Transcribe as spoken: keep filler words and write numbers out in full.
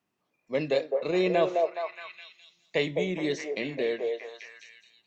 When the reign of Tiberius ended,